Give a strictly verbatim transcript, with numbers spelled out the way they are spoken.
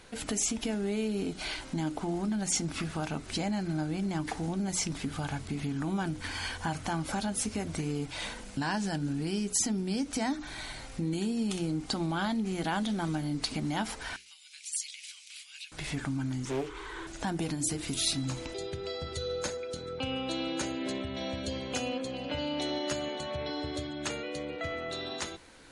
efitra sika hoe ny ankohonana sy ny fivoaram-piainana na hoe ny ankohonana sy ny fivoaram-pivelomana ary tamin'ny farantsika dia lazany hoe tsy mety a ny mitomany randrana manendrika ny hafa fivelomana izay tamberan'izay Virginie.